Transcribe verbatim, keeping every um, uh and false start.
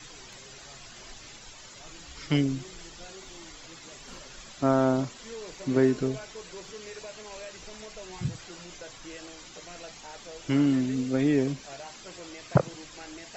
हम्म। हाँ वही तो। हम्म वही है।